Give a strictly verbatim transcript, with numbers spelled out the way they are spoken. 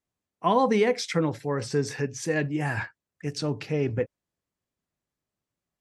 all the external forces had said, yeah, it's okay, but